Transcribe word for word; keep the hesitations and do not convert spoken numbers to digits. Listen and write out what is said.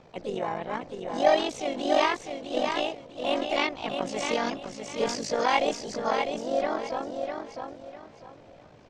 ¿verdad? Y hoy es el día en que entran en posesión de sus hogares, sus hogares son